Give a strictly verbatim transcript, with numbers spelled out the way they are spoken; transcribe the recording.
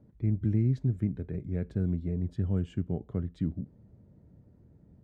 Det er en blæsende vinterdag, jeg er taget med Janni til Høje Søborg Kollektivhus.